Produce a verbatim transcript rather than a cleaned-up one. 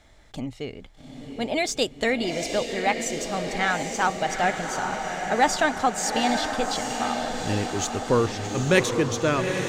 food. When Interstate thirty was built through Rex's hometown in southwest Arkansas, a restaurant called Spanish Kitchen followed. And it was the first Mexican-style